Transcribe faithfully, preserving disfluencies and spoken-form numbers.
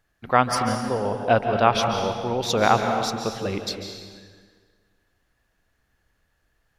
and grandson-in-law Edward Ashmore were also admirals of the fleet.